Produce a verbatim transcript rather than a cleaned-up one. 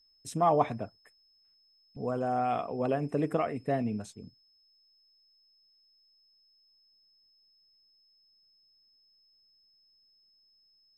تسمعه وحدك، ولا ولا انت ليك رأي تاني مثلا؟